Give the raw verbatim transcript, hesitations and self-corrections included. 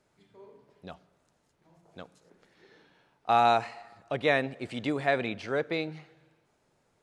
No. No. Uh, again, if you do have any dripping,